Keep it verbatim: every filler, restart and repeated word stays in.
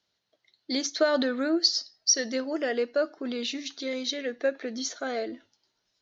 L'histoire de Ruth se déroule à l'époque où les juges dirigeaient le peuple d'Israël.